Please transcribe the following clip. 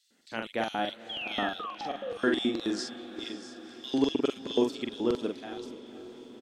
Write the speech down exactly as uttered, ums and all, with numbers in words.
kind of guy. Uh, Brock Purdy is is a little bit of both. You get a little bit of pass.